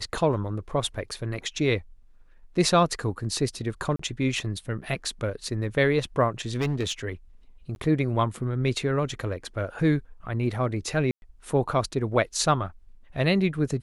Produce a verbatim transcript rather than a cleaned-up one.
column on the prospects for next year. This article consisted of contributions from experts in the various branches of industry, including one from a meteorological expert who, I need hardly tell you, forecasted a wet summer, and ended with a